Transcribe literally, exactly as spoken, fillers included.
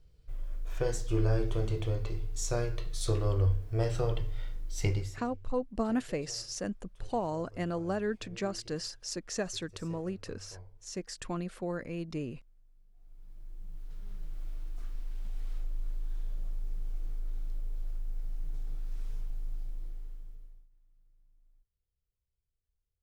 first of July twenty twenty. Site Sololo. Method C D C. How Pope Boniface sent the Paul and a letter to Justus, successor to Mellitus, six twenty-four A D.